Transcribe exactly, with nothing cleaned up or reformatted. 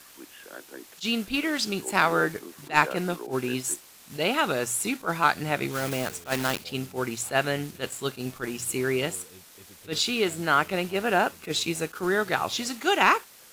Jean Peters meets Howard back in the forties. They have a super hot and heavy romance by nineteen forty-seven that's looking pretty serious. But she is not going to give it up because she's a career gal. She's a good actor.